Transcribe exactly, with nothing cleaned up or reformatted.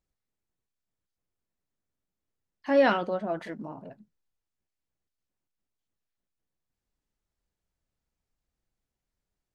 他养了多少只猫呀？